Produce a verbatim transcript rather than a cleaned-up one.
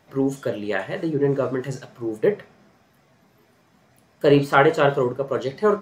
Approve कर लिया है, the union government has approved it. करीब साढ़े चार करोड़ का प्रोजेक्ट है और